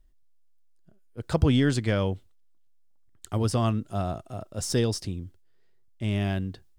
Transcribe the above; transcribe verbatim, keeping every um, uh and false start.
a couple of years ago, I was on uh, a sales team, and